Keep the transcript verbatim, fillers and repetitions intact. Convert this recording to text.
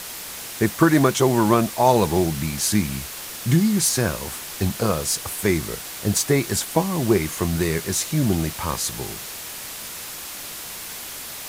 They've pretty much overrun all of old D C. Do yourself and us a favor and stay as far away from there as humanly possible.